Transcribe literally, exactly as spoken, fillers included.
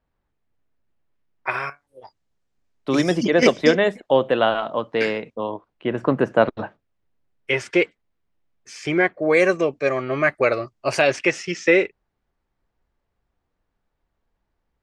Ah. Tú dime si quieres opciones o te la o te o quieres contestarla. Es que sí me acuerdo, pero no me acuerdo. O sea, es que sí sé.